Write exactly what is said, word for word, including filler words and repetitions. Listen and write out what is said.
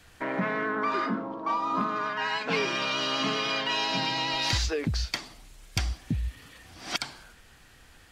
Six.